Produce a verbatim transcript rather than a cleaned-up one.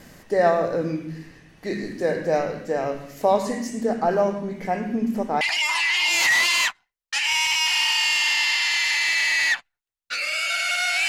der, ähm, der, der, der Vorsitzende aller Migrantenvereine.